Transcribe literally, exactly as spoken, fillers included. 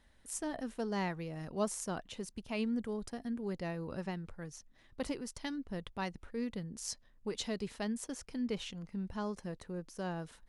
Martha of Valeria was such as became the daughter and widow of emperors, but it was tempered by the prudence which her defenceless condition compelled her to observe.